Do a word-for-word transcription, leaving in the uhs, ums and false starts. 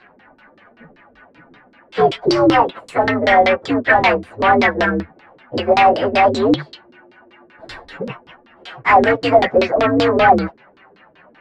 Take no notes from the two comments. One of them is that, is that you? I looked it up, there's only one.